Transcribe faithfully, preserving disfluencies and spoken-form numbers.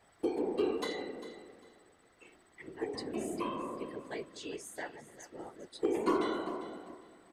And back to a C. You can play G seven as well, which is